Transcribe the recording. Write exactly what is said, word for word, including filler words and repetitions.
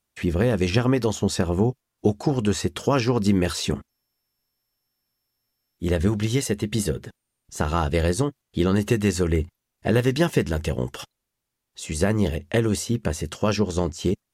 suivrait avait germé dans son cerveau au cours de ces trois jours d'immersion. Il avait oublié cet épisode. Sarah avait raison, il en était désolé. Elle avait bien fait de l'interrompre. Suzanne irait elle aussi passer trois jours entiers